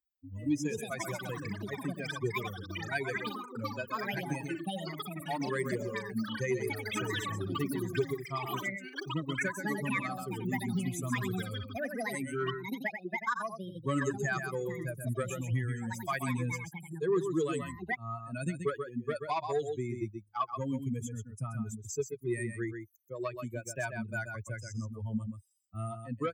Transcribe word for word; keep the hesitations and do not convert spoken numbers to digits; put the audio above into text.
Let me say this, I think that's good. I, you know, that, I can't, on the radio daily, I think it was good for the conference. Remember, when Texas Oklahoma officers were leaving two summers ago, anger, running to the Capitol, have congressional hearings, fighting this, there was real anger. Uh, and I think Brett, and Brett, Bob Bowlesby, the outgoing commissioner at the time, was specifically angry, felt like he got stabbed in the back by Texas and Oklahoma. Uh, and Brett